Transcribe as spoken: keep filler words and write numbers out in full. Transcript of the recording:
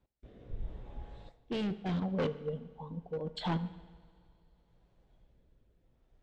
立法委员黄国昌